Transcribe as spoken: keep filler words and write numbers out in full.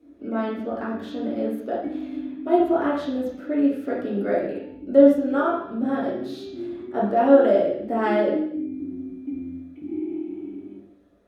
mindful action is, but mindful action is pretty freaking great. There's not much about it that